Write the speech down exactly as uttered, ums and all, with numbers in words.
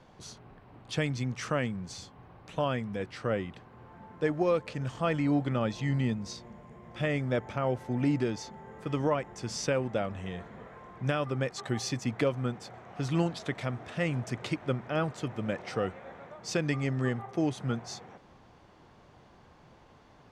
changing trains, plying their trade. They work in highly organised unions, paying their powerful leaders for the right to sell down here. Now the Mexico City government has launched a campaign to kick them out of the metro, sending in reinforcements